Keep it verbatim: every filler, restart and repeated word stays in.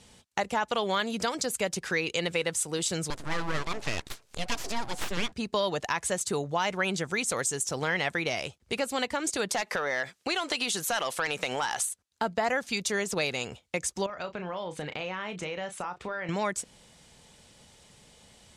At Capital One, you don't just get to create innovative solutions with real-world impact. You get to do it with smart people with access to a wide range of resources to learn every day. Because when it comes to a tech career, we don't think you should settle for anything less. A better future is waiting. Explore open roles in A I, data, software, and more. T-